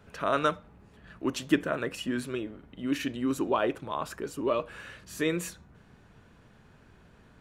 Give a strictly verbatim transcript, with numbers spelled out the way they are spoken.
ton, Uchikitan, excuse me, you should use white mask as well, since